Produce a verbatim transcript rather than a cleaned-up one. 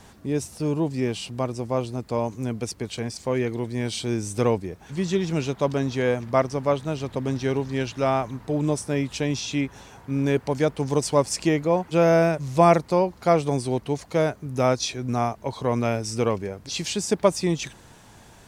Jest również bardzo ważne to bezpieczeństwo, jak również zdrowie. Wiedzieliśmy, że to będzie bardzo ważne, że to będzie również dla północnej części powiatu wrocławskiego, że warto każdą złotówkę dać na ochronę zdrowia. Ci wszyscy pacjenci,